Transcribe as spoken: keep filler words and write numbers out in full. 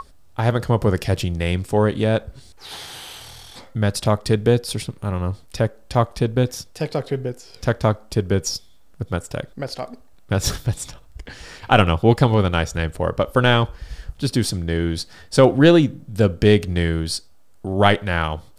I haven't come up with a catchy name for it yet. Mets Talk Tidbits or something. I don't know. Tech Talk Tidbits? Tech Talk Tidbits. Tech Talk Tidbits with Mets Tech. Mets Talk. Mets, Mets Talk. I don't know. We'll come up with a nice name for it. But for now, just do some news. So really the big news right now